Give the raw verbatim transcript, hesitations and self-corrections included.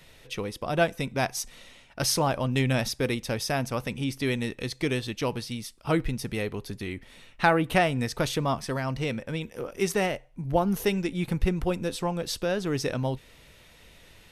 choice. But I don't think that's a slight on Nuno Espirito Santo. I think he's doing as good as a job as he's hoping to be able to do. Harry Kane, there's question marks around him. I mean, is there one thing that you can pinpoint that's wrong at Spurs, or is it a multi?